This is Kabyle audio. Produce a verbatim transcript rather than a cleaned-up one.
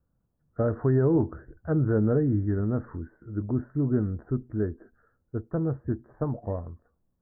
Ɣef waya akk, amdan ara yegren afus deg uslugen n tutlayt d tamasit tameqqrant.